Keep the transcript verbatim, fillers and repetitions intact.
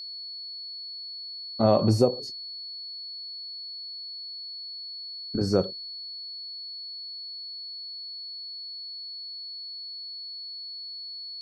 اه بالظبط. بالظبط.